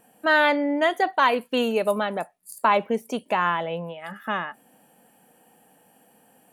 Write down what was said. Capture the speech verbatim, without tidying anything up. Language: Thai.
มันน่าจะปลายปีประมาณแบบปลายพฤศจิกาอะไรอย่างเงี้ยค่ะ